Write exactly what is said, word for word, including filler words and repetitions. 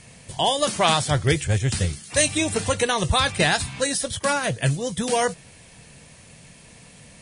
all across our great Treasure State. Thank you for clicking on the podcast. Please subscribe, and we'll do our